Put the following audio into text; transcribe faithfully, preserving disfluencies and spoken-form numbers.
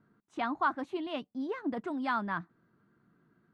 强化和训练一样的重要呢。